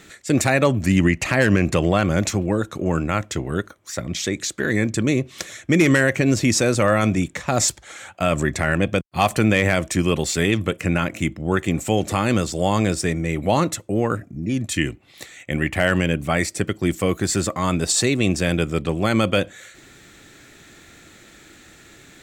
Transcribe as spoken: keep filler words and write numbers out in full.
It's entitled The Retirement Dilemma, To Work or Not to Work. Sounds Shakespearean to me. Many Americans, he says, are on the cusp of retirement, but often they have too little saved but cannot keep working full-time as long as they may want or need to. And retirement advice typically focuses on the savings end of the dilemma, but